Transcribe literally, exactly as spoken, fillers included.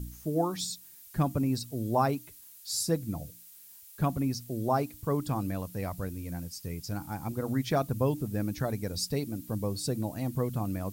force companies like Signal, companies like Proton Mail, if they operate in the United States. And I, I'm going to reach out to both of them and try to get a statement from both Signal and Proton Mail